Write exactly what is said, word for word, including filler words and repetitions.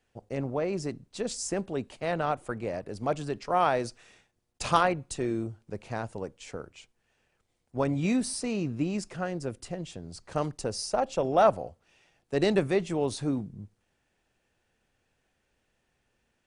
in ways it just simply cannot forget, as much as it tries, tied to the Catholic Church. When you see these kinds of tensions come to such a level that individuals who